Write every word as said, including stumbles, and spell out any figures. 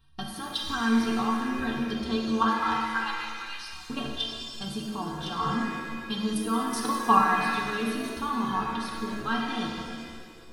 At such times he often threatened to take my life for having raised a witch, as he called John, and has gone so far as to raise his tomahawk to split my head.